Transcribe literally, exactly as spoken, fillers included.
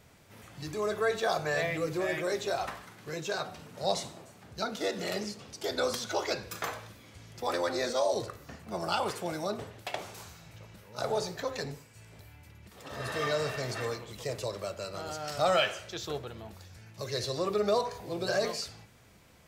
You're doing a great job, man. Thank You're you, doing a great you. job. Great job. Awesome. Young kid, man. This kid knows his cooking. twenty-one years old. Remember when I was twenty-one? I wasn't cooking. I was doing other things, but we can't talk about that on this. Uh, All right. Just a little bit of milk. Okay, so a little bit of milk, a little bit of eggs.